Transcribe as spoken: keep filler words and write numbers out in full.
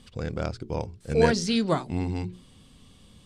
playing basketball. And four then, zero. Mm-hmm.